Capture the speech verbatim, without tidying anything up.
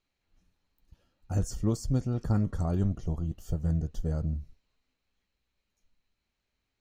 Als Flussmittel kann Kaliumchlorid verwendet werden.